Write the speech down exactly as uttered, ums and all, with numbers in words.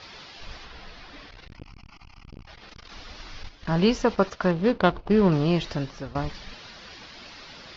алиса подскажи как ты умеешь танцевать